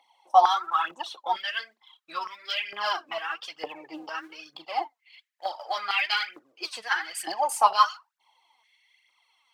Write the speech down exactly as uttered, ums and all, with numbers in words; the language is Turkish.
falan vardır. Onların yorumlarını merak ederim gündemle ilgili. O, onlardan iki tanesini de sabah